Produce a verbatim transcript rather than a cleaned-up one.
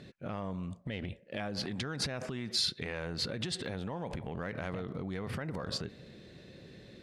Um, Maybe as endurance athletes, as uh, just as normal people, right? I have a we have a friend of ours that